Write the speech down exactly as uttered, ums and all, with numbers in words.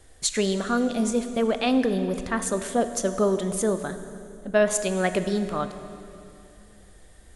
The stream hung as if they were angling with tasseled floats of gold and silver, bursting like a bean pod.